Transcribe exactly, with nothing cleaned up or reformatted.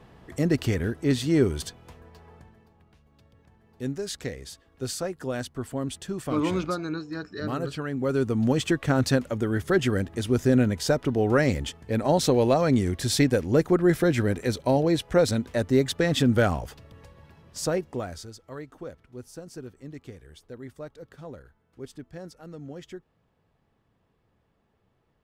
indicator is used. In this case, the sight glass performs two functions, monitoring whether the moisture content of the refrigerant is within an acceptable range and also allowing you to see that liquid refrigerant is always present at the expansion valve. Sight glasses are equipped with sensitive indicators that reflect a color, which depends on the moisture